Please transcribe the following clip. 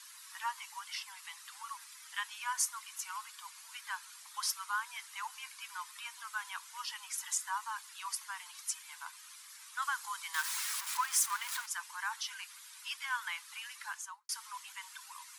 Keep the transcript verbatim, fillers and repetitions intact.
Rade godišnju inventuru radi jasnog i cjelovitog uvida u poslovanje te objektivnog vrednovanja uloženih sredstava i ostvarenih ciljeva. Nova godina u kojoj smo netom zakoračili idealna je prilika za osobnu inventuru.